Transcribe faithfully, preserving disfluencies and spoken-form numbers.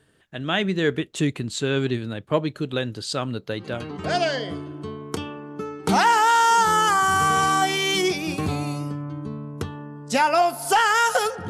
And maybe they're a bit too conservative and they probably could lend to some that they don't. Hey!